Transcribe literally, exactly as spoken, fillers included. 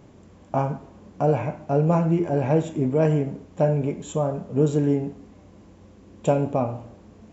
Almahdi Al Haj Ibrahim, Tan Gek Suan, Rosaline Chan Pang